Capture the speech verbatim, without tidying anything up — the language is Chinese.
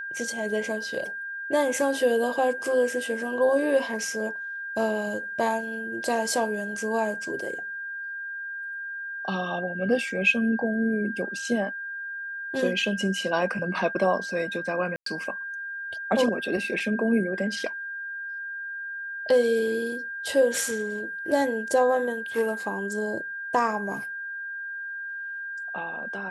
之前还在上学。那你上学的话，住的是学生公寓，还是呃搬在校园之外住的呀？啊，我们的学生公寓有限，所以嗯，申请起来可能排不到，所以就在外面租房。而且哦，我觉得学生公寓有点小。诶，确实。那你在外面租的房子大吗？啊，大